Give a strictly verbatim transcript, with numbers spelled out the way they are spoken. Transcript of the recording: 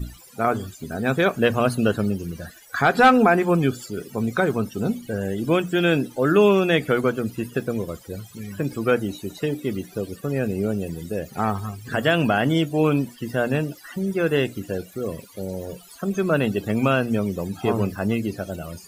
나와주셨습니다. 안녕하세요. 네, 반갑습니다. 전민구입니다. 가장 많이 본 뉴스 뭡니까, 이번 주는? 네, 이번 주는 언론의 결과 좀 비슷했던 것 같아요. 음. 큰 두 가지 이슈, 체육계 미투하고 손혜원 의원이었는데, 아하. 가장 많이 본 기사는 한겨레 기사였고요. 어, 삼 주 만에 이제 백만 명이 넘게 아. 본 단일 기사가 나왔어요.